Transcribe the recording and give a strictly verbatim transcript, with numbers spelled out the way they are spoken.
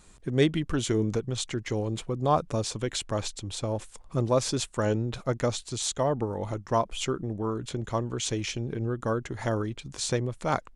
It may be presumed that Mister Jones would not thus have expressed himself, unless his friend Augustus Scarborough had dropped certain words in conversation in regard to Harry to the same effect.